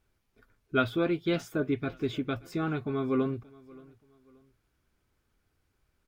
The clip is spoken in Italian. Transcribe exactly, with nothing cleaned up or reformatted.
La sua richiesta di partecipazione come volontario